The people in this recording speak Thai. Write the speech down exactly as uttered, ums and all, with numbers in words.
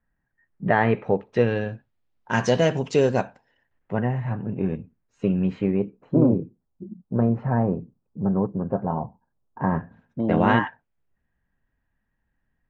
ได้พบเจออาจจะได้พบเจอกับวัฒนธรรมอื่นๆสิ่งมีชีวิตที่อืมไม่ใช่มนุษย์เหมือนกับเราอ่าอืแต่ว่าม